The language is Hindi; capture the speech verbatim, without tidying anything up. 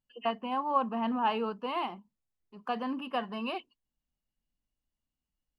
रहते हैं वो और बहन भाई होते हैं, कजन की कर देंगे।